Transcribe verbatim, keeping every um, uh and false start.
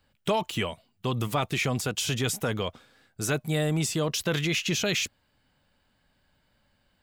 Tokio do dwa tysiące trzydziestego zetnie emisję o czterdzieści sześć